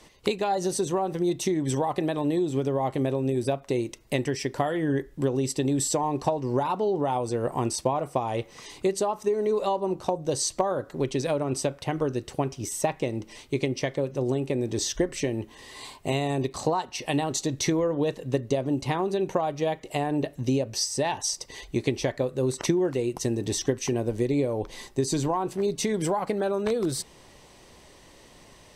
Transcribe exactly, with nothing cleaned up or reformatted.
Hey guys, this is Ron from YouTube's Rock and Metal News with a Rock and Metal News update. Enter Shikari re released a new song called Rabble Rouser on Spotify. It's off their new album called The Spark, which is out on September the twenty-second. You can check out the link in the description. And Clutch announced a tour with the Devin Townsend Project and The Obsessed. You can check out those tour dates in the description of the video. This is Ron from YouTube's Rock and Metal News.